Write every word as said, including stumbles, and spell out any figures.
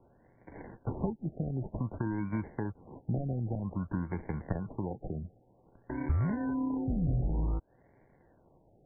The Hope You Found This Teacher is useful. My name's Andrew Davis, and thanks for watching.